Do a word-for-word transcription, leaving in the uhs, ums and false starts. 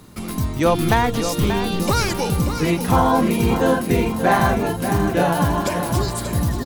Your Majesty, they call me the Big Barracuda.